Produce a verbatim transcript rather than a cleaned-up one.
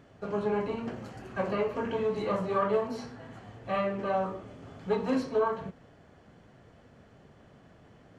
Opportunity. I'm thankful to you the, as the audience, and uh, with this note